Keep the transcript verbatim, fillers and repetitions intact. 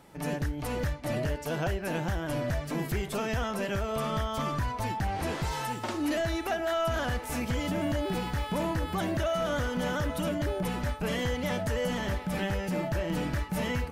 ፀሐይ ብርሃን ትውፊቷ ያበራ ነይ በሏት ሂዱልኝ እንኳን ደህና አምጡልኝ በእኔ አትፍረዱብኝ